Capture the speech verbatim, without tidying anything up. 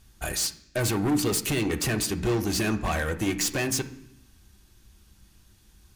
as a ruthless king attempts to build his empire at the expense of